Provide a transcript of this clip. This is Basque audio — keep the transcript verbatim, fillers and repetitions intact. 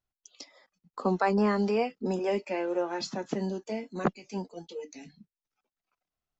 Konpainia handiek milioika euro gastatzen dute marketing kontuetan.